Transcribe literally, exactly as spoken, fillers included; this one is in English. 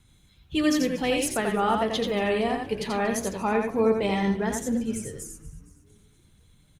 He was replaced by Rob Echeverria, guitarist of hardcore band Rest in Pieces.